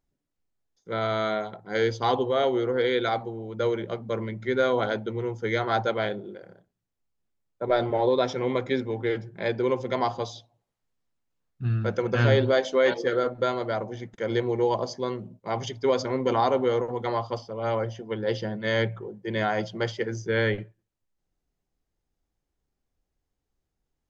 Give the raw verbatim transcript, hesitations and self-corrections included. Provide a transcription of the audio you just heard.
فهيصعدوا بقى ويروحوا ايه يلعبوا دوري اكبر من كده، وهيقدموا لهم في جامعه تبع ال... تبع الموضوع ده، عشان هم كسبوا كده هيقدموا لهم في جامعه خاصه. امم فانت متخيل جامد. بقى شويه شباب بقى ما بيعرفوش يتكلموا لغه اصلا، ما بيعرفوش يكتبوا اساميهم بالعربي، ويروحوا جامعه خاصه بقى ويشوفوا العيشه هناك والدنيا عايش ماشيه ازاي.